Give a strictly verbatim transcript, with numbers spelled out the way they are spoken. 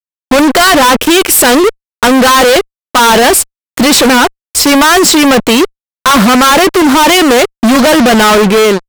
हुनका राखीक संग अंगारे, पारस, कृष्णा, श्रीमान श्रीमती आ हमारे तुम्हारे में युगल बनाओल गेल।